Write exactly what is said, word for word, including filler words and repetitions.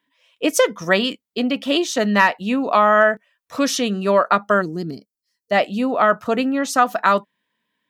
it's a great indication that you are pushing your upper limit, that you are putting yourself out.